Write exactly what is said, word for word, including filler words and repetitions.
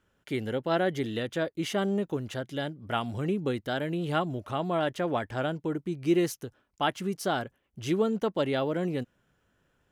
केंद्रपारा जिल्ल्याच्या ईशान्य कोनशांतल्यान ब्राह्मणी बैतारणी ह्या मुखामळाच्या वाठारांत पडपी गिरेस्त, पाचवी चार, जिवंत पर्यावरण यंत्रणा आसा.